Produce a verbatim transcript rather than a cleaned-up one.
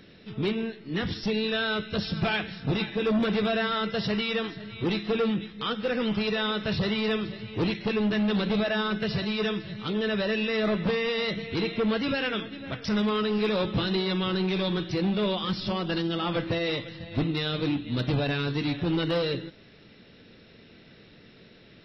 മിൻ നഫ്സിൻ ലാ തശ്ബഅ, ഒരിക്കലും മതി വരാത്ത ശരീരം, ഒരിക്കലും ആഗ്രഹം തീരാത്ത ശരീരം, ഒരിക്കലും തന്നെ മതി വരാത്ത ശരീരം. അങ്ങനെ വരല്ലേ റബ്ബേ, എനിക്ക് മതി വരണം. ഭക്ഷണമാണെങ്കിലോ പാനീയമാണെങ്കിലോ മറ്റെന്തോ ആസ്വാദനങ്ങളാവട്ടെ, ദുനിയാവിൽ മതി വരാതിരിക്കുന്നത്